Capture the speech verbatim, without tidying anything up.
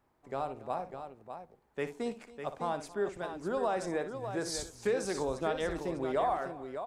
God of the Bible. God of the Bible. They think they upon think spiritual, upon realizing that this physical is not everything we are.